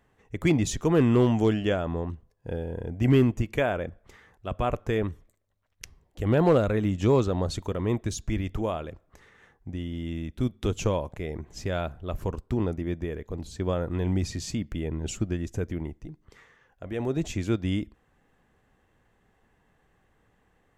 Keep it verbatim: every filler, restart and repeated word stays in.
E quindi, siccome non vogliamo eh, dimenticare la parte, chiamiamola religiosa, ma sicuramente spirituale, di tutto ciò che si ha la fortuna di vedere quando si va nel Mississippi e nel sud degli Stati Uniti, abbiamo deciso di